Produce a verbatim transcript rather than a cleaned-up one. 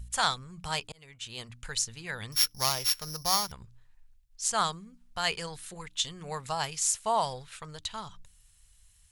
Some, by energy and perseverance, rise from the bottom. Some, by ill fortune or vice, fall from the top.